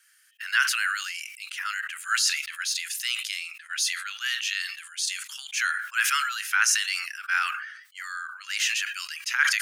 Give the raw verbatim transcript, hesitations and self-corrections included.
And that's when I really encountered diversity, diversity of thinking, diversity of religion, diversity of culture. What I found really fascinating about your relationship building tactics